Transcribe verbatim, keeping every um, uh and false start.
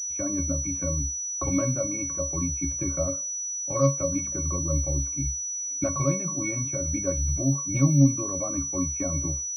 ścianie z napisem Komenda Miejska Policji w Tychach oraz tabliczkę z godłem Polski. Na kolejnych ujęciach widać dwóch nieumumundurowanych policjantów